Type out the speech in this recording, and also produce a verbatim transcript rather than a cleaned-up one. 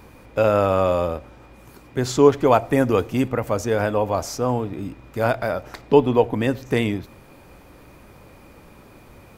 uh, pessoas que eu atendo aqui para fazer a renovação, e, que, uh, todo documento tem